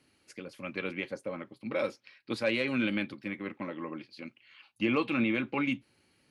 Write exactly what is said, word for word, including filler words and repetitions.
Es que las fronteras viejas estaban acostumbradas. Entonces ahí hay un elemento que tiene que ver con la globalización. Y el otro a nivel político